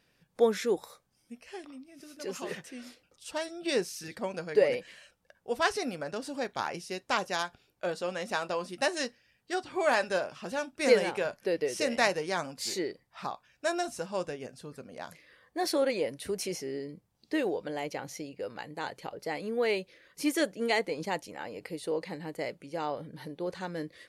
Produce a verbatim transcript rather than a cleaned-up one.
Bonjour。你看你念这个那么好听、就是、穿越时空的灰姑娘。我发现你们都是会把一些大家耳熟能详的东西，但是又突然的好像变了一个现代的样子。是，好，那那时候的演出怎么样？那时候的演出其实对我们来讲是一个蛮大的挑战，因为其实这应该等一下锦囊也可以说看他在比较很多他们